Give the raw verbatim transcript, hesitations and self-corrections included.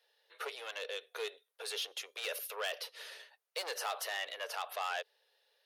put you in a, a good position to be a threat in the top ten, in the top five.